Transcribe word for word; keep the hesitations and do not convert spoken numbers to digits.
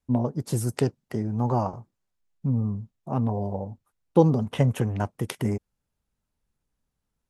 の位置づけっていうのが、うん、あの、どんどん顕著になってきて